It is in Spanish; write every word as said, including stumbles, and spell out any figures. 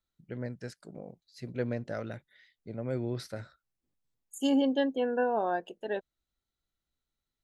Simplemente es como simplemente hablar y no me gusta. Sí, sí te entiendo a qué te refieres.